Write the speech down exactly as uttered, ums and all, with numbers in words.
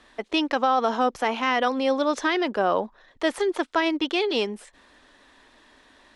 But think of all the hopes I had only a little time ago. The sense of fine beginnings.